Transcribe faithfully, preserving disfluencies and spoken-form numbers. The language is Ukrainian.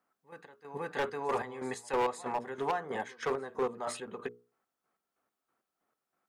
Витрати, витрати органів місцевого самоврядування, що виникли внаслідок